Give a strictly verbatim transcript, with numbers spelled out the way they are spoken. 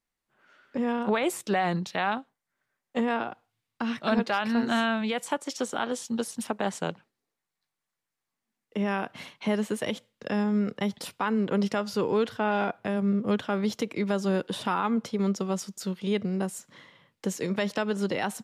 Ja. Wasteland, ja. Ja. Ach Gott, und dann, äh, jetzt hat sich das alles ein bisschen verbessert. Ja, hey, das ist echt, ähm, echt spannend. Und ich glaube, so ultra, ähm, ultra wichtig, über so Schamthemen und sowas so zu reden, dass das irgendwie, weil ich glaube, so der erste